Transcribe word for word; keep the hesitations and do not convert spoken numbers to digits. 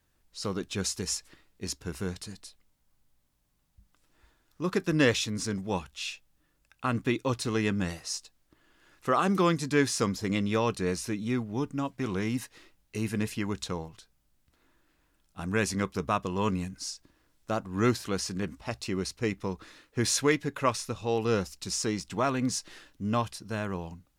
so that justice is perverted. Look at the nations and watch, and be utterly amazed. For I'm going to do something in your days that you would not believe even if you were told. I'm raising up the Babylonians, that ruthless and impetuous people who sweep across the whole earth to seize dwellings not their own,